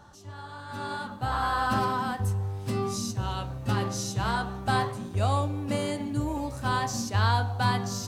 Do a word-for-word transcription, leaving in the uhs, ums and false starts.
Shabbat, Shabbat, Shabbat, Yom Menucha, Shabbat.